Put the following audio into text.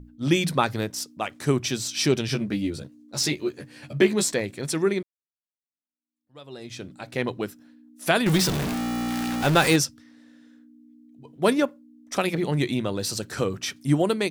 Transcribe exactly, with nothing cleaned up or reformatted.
lead magnets that coaches should and shouldn't be using. I see a big mistake, and it's a really revelation I came up with fairly recently, and that is when you're trying to get people on your email list as a coach, you want to make